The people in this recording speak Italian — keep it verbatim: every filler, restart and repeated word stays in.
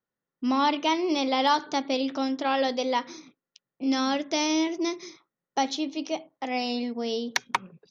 Morgan nella lotta per il controllo della Northern Pacific Railway.